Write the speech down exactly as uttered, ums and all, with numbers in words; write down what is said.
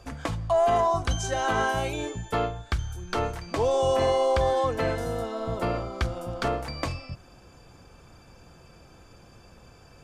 all the time. We need more love.